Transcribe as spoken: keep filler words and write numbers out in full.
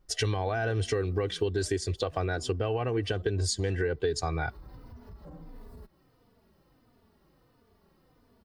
Jamal Adams, Jordan Brooks. We'll just see some stuff on that. So, Bell, why don't we jump into some injury updates on that?